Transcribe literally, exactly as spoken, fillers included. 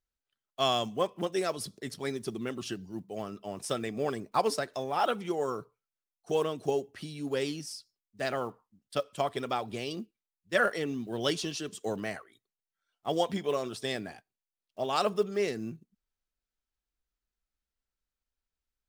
Um, one, one thing I was explaining to the membership group on, on Sunday morning, I was like, a lot of your quote unquote P U As that are t- talking about game, they're in relationships or married. I want people to understand that. A lot of the men